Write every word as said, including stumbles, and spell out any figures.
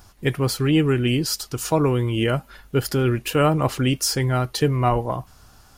It was re-released the following year with the return of lead singer Tim Maurer.